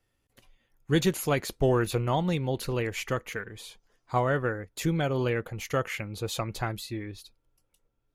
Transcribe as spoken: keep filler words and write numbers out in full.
Rigid-flex boards are normally multi-layer structures; however, two metal layer constructions are sometimes used.